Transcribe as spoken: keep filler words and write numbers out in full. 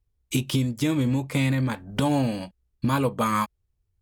i kin jami mukene madongo ma lubanga